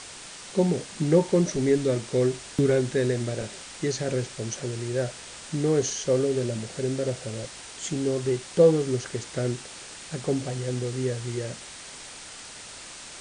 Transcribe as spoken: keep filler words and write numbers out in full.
¿Cómo? No consumiendo alcohol durante el embarazo. Y esa responsabilidad no es solo de la mujer embarazada, sino de todos los que están acompañando día a día